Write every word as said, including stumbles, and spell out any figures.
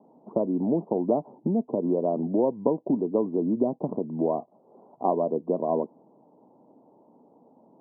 شاری مووسڵدا نەکاریێران بووە بەڵکو لەگەڵ زەویدا تەخت بووە. ئاوارە گەڕاوە